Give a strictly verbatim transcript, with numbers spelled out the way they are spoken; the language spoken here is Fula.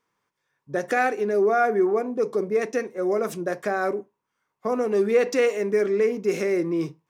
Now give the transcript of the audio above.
Dakar ina wawi wonde ko mbiyeten e wolof Dakaru hono no wiyete e nder leydi he ni